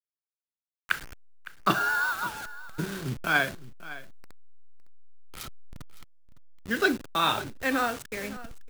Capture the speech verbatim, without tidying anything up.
Alright, alright. You're like, ah. I know, it's scary.